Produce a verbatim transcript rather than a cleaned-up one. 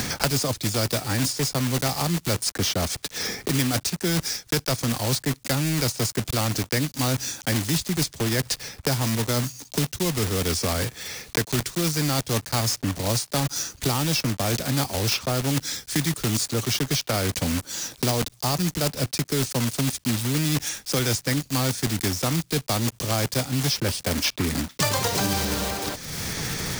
hat es auf die Seite eins des Hamburger Abendblatts geschafft. In dem Artikel wird davon ausgegangen, dass das geplante Denkmal ein wichtiges Projekt der Hamburger Kulturbehörde sei. Der Kultursenator Carsten Broster plane schon bald eine Ausschreibung für die künstlerische Gestaltung. Laut Abendblattartikel vom fünften Juni soll das Denkmal für die gesamte Bandbreite an Geschlechtern stehen.